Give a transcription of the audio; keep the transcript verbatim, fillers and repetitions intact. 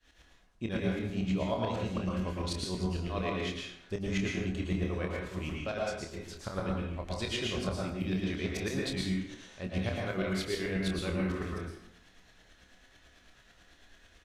You know, if you are making money from your skills and your knowledge, then you shouldn't be giving it away for free. But if it's kind of a new proposition or something new that you've entered into, and you have no experience or no